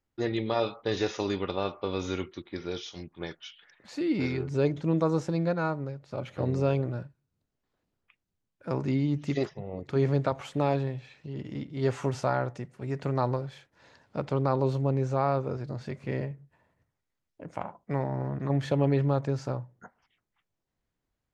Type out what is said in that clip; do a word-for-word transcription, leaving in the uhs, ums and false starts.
Animado, tens essa liberdade para fazer o que tu quiseres, são bonecos. Sim, o Eh, desenho tu não estás a ser enganado, né? Tu sabes que é um hum, desenho, né? Ali, sim, tipo, sim. estou a inventar personagens e, e, e a forçar, tipo, e a torná-las a torná-las humanizadas e não sei o quê. Epá, não, não me chama mesmo a atenção.